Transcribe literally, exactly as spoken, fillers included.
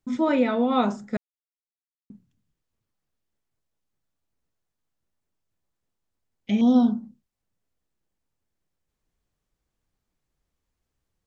Foi ao Oscar? É.